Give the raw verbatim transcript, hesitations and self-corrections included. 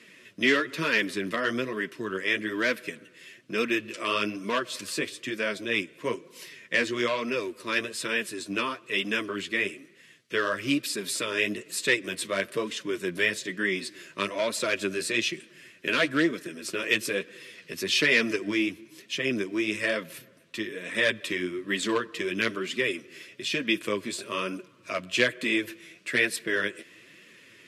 New York Times environmental reporter Andrew Revkin noted on March the sixth, two thousand eight, quote, "As we all know, climate science is not a numbers game. There are heaps of signed statements by folks with advanced degrees on all sides of this issue." And I agree with him. It's not. It's a. It's a shame that we shame that we have to had to resort to a numbers game. It should be focused on objective, transparent.